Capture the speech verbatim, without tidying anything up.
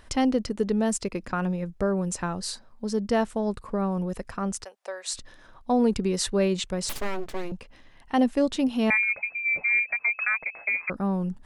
tended to the domestic economy of Berwin's house, was a deaf old crone with a constant thirst, only to be assuaged by strong drink, and a filching hand of her own.